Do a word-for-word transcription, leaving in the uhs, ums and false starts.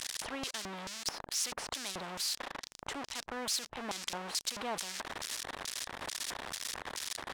three onions, six tomatoes, two peppers or pimentos together.